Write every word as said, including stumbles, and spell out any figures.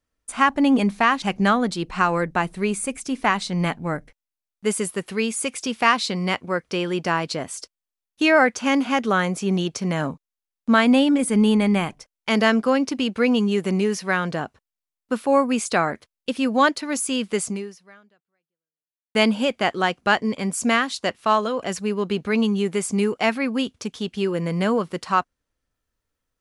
It's happening in fashion technology powered by three sixty Fashion Network. This is the three sixty Fashion Network Daily Digest. Here are ten headlines you need to know. My name is Anina Net, and I'm going to be bringing you the news roundup. Before we start, if you want to receive this news roundup, then hit that like button and smash that follow, as we will be bringing you this new every week to keep you in the know of the top